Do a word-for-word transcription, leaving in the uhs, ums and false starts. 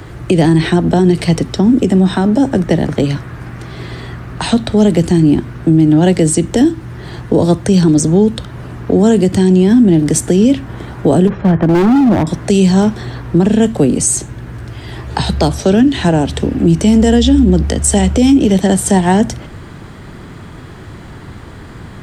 إذا أنا حابة نكهة التوم، إذا مو حابة أقدر ألغيها. أحط ورقة تانية من ورق الزبدة وأغطيها مزبوط، وورقة تانية من القصدير وألفها تمام وأغطيها مرة كويس. أحطها في فرن حرارته مئتين درجة مدة ساعتين إلى ثلاث ساعات.